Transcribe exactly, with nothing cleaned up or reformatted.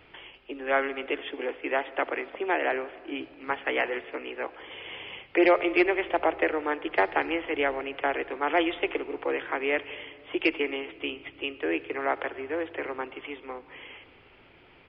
Indudablemente su velocidad está por encima de la luz y más allá del sonido. Pero entiendo que esta parte romántica también sería bonita retomarla. Yo sé que el grupo de Javier sí que tiene este instinto y que no lo ha perdido, este romanticismo